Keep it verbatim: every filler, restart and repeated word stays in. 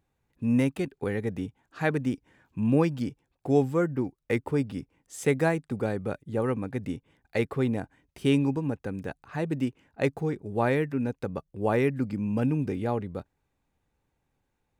naked ꯑꯣꯏꯔꯒꯗꯤ ꯍꯥꯏꯕꯗꯤ ꯃꯣꯏꯒꯤ ꯀꯣꯚꯔꯗꯨ ꯑꯩꯈꯣꯏꯒꯤ ꯁꯦꯒꯥꯏ ꯇꯨꯒꯥꯏꯕ ꯌꯥꯎꯔꯝꯃꯒꯗꯤ ꯑꯩꯈꯣꯏꯅ ꯊꯦꯡꯉꯨꯕ ꯃꯇꯝꯗ ꯍꯥꯏꯕꯗꯤ ꯑꯩꯈꯣꯏ ꯋꯥꯌꯔꯗꯨ ꯅꯠꯇꯕ ꯋꯥꯌꯔꯗꯨꯒꯤ ꯃꯅꯨꯡꯗ ꯌꯥꯎꯔꯤꯕ